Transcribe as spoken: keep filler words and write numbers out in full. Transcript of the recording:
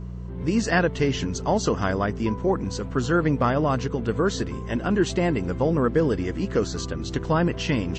These adaptations also highlight the importance of preserving biological diversity and understanding the vulnerability of ecosystems to climate change